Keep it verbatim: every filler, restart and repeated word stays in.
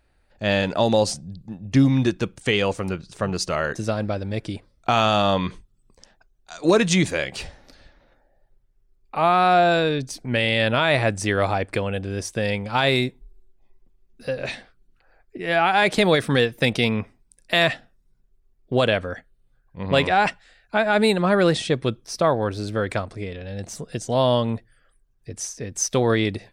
and almost doomed to fail from the from the start. Designed by the Mickey. Um, what did you think? Uh, man, I had zero hype going into this thing. I, uh, yeah, I came away from it thinking, eh, whatever. Mm-hmm. Like, I, I mean, my relationship with Star Wars is very complicated, and it's it's long, it's it's storied,